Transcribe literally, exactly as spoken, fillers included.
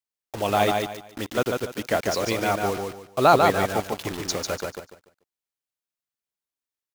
A maláit, mint ledöntött Pikát az arénából, a lábainál fogva kihurcolták.